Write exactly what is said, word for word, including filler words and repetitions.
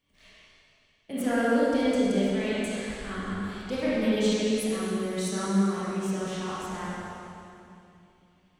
And so I looked into different um, different ministries. Um, there's some like resale shops that